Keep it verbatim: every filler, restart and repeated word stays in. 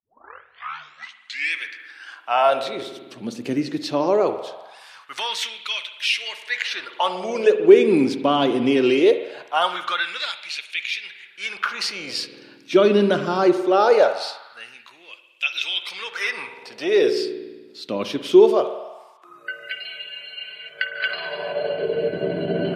David. And, geez, promised to get his guitar out. We've also got short fiction On Moonlit Wings by Anil Leigh. And we've got another piece of fiction, Ian Chrissy's Joining the High Flyers. There you go. That is all coming up in today's Starship Sofa.